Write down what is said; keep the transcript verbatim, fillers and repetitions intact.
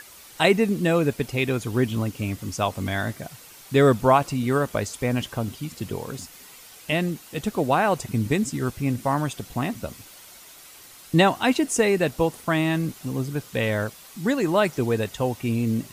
I didn't know that potatoes originally came from South America. They were brought to Europe by Spanish conquistadors, and it took a while to convince European farmers to plant them. Now, I should say that both Fran and Elizabeth Bear really liked the way that Tolkien